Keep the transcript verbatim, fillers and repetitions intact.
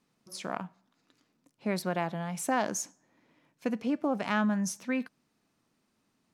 straw. Here's what Adonai says. For the people of Ammon's three